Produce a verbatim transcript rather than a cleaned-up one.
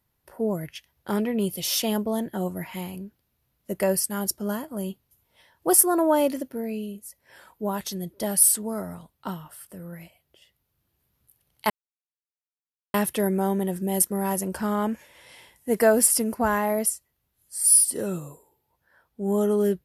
porch underneath a shambling overhang. The ghost nods politely, whistling away to the breeze, watching the dust swirl off the ridge. After a moment of mesmerizing calm, the ghost inquires, "So, what'll it